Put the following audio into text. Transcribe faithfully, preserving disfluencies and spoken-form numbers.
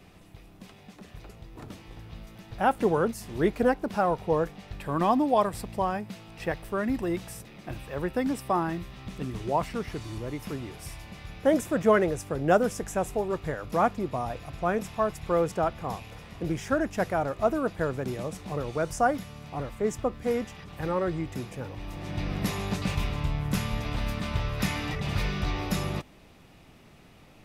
Afterwards, reconnect the power cord, turn on the water supply, check for any leaks, and if everything is fine, then your washer should be ready for use. Thanks for joining us for another successful repair brought to you by appliance parts pros dot com. And be sure to check out our other repair videos on our website, on our Facebook page, and on our YouTube channel.